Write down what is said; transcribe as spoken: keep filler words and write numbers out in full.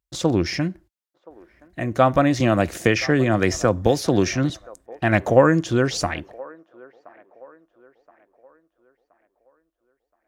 solution. And companies, you know, like Fisher, you know, they sell both solutions and according to their site.